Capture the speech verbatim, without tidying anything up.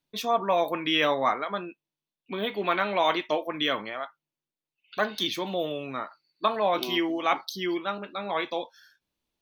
ไม่ชอบรอคนเดียวอ่ะแล้วมันมึงให้กูมานั่งรอที่โต๊ะคนเดียวอย่างเงี้ยป่ะตั้งกี่ชั่วโมงอ่ะต้องรอคิวรับคิวนั่งนั่งรอที่โต๊ะ